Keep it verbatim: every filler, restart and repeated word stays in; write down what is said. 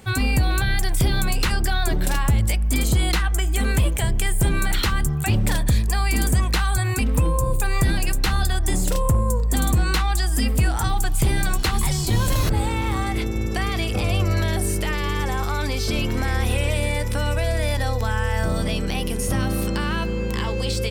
me, oh my, don't tell me you're gonna cry. Take this shit out with your maker, cause I'm a heartbreaker. No use in calling me cruel, from now you follow this rule. No emojis if you over ten, I'm close. I should be mad, but it ain't my style. I only shake my head for a little while. They make it stop up, I wish they